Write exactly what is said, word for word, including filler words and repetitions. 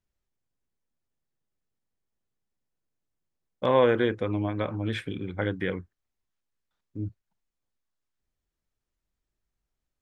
اه يا ريت، انا ما لا ماليش في الحاجات دي قوي.